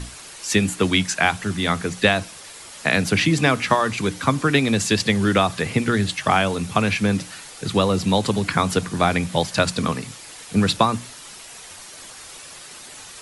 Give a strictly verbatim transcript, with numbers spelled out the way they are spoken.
since the weeks after Bianca's death. And so she's now charged with comforting and assisting Rudolph to hinder his trial and punishment, as well as multiple counts of providing false testimony. In response,